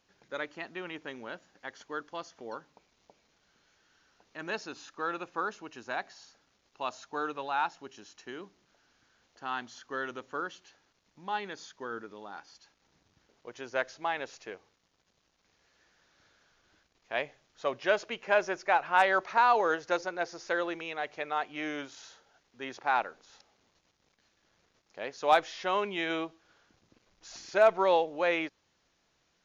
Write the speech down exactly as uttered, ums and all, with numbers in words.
that I can't do anything with, x squared plus four. And this is square root of the first, which is x, plus square root of the last, which is two, times square root of the first minus square root of the last, which is x minus two. Okay, so just because it's got higher powers doesn't necessarily mean I cannot use these patterns. Okay, so I've shown you several ways